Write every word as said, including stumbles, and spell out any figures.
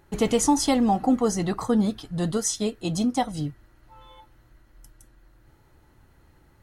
était essentiellement composé de chroniques, de dossiers et d'interviews.